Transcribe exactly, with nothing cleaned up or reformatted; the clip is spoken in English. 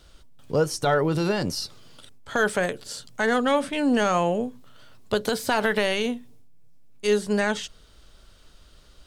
Let's start with events. Perfect. I don't know if you know, but this Saturday is National